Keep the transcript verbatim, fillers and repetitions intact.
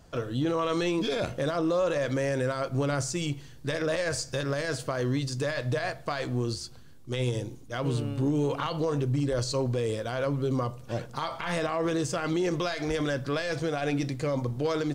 You know what I mean? Yeah. And I love that, man. And I when I see that last that last fight reach that that fight was, man, that was mm. brutal. I wanted to be there so bad. I, that would been my. Right. I, I had already signed me and Black and them, and at the last minute I didn't get to come. But boy, let me